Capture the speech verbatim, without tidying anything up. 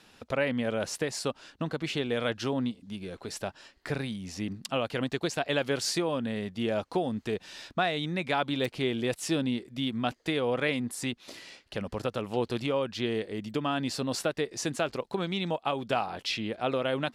Premier stesso non capisce le ragioni di questa crisi. Allora, chiaramente questa è la versione di Conte, ma è innegabile che le azioni di Matteo Renzi, che hanno portato al voto di oggi e di domani, sono state senz'altro come minimo audaci. Allora, è una